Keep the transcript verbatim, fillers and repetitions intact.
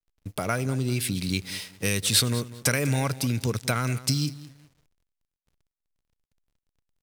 imparare i nomi dei figli. Eh, ci sono tre morti importanti